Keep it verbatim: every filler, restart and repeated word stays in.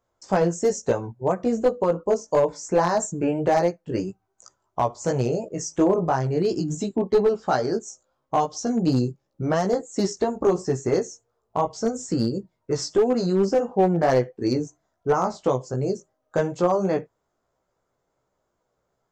File system. What is the purpose of slash bin directory? Option A. Store binary executable files. Option B. Manage system processes. Option C. Store user home directories. Last option is control net.